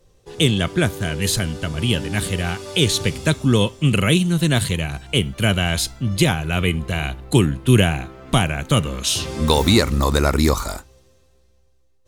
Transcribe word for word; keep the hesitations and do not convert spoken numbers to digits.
En la plaza de Santa María de Nájera, espectáculo Reino de Nájera. Entradas ya a la venta. Cultura para todos. Gobierno de La Rioja.